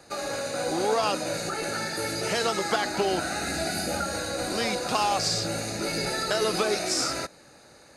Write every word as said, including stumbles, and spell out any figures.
Run, head on the backboard, lead pass, elevates.